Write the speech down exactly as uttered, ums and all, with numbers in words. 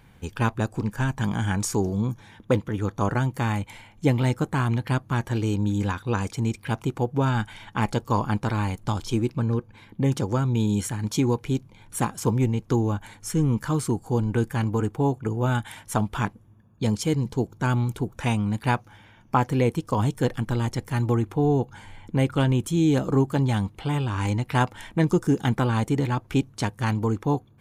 นี่ครับและคุณค่าทางอาหารสูงเป็นประโยชน์ต่อร่างกายอย่างไรก็ตามนะครับปลาทะเลมีหลากหลายชนิดครับที่พบว่าอาจจะก่ออันตรายต่อชีวิตมนุษย์เนื่องจากว่ามีสารชีวพิษสะสมอยู่ในตัวซึ่งเข้าสู่คนโดยการบริโภคหรือว่าสัมผัสอย่างเช่นถูกตำถูกแทงนะครับปลาทะเลที่ก่อให้เกิดอันตรายจากการบริโภคในกรณีที่รู้กันอย่างแพร่หลายนะครับนั่นก็คืออันตรายที่ได้รับพิษจากการบริโภค